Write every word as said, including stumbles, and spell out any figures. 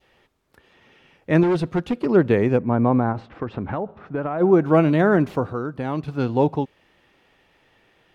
And there was a particular day that my mom asked for some help, that I would run an errand for her down to the local